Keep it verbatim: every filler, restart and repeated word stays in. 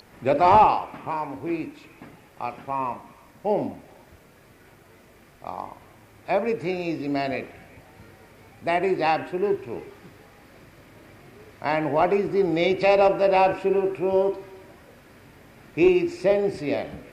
Yataha, from which or from whom uh, everything is emanated. That is absolute truth. And what is the nature of that absolute truth? He is sentient,